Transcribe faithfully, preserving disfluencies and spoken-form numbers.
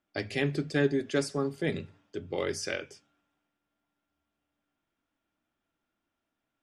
"I came to tell you just one thing," the boy said.